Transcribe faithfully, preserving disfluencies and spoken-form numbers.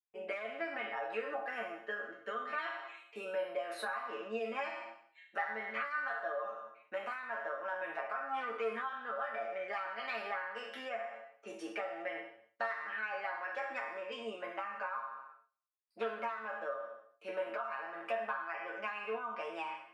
đến với mình ở dưới một cái hình tượng tướng khác thì mình đều xóa hiển nhiên hết. Và mình tham và tưởng, mình tham và tưởng là mình phải có nhiều tiền hơn nữa để mình làm cái này làm cái kia, thì chỉ cần mình tạm hài lòng mà chấp nhận những cái gì mình đang có, dừng tham và tưởng thì mình có phải là mình cân bằng lại được ngay, đúng không cả nhà?